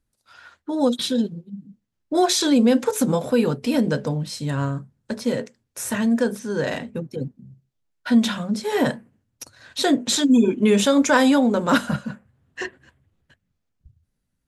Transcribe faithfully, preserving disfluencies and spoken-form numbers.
卧室里面，卧室里面不怎么会有电的东西啊，而且三个字，哎，有点很常见，是是女女生专用的吗？